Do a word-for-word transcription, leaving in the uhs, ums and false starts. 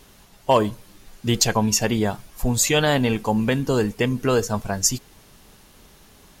Hoy, dicha comisaría funciona en el convento del Templo de San Francisco.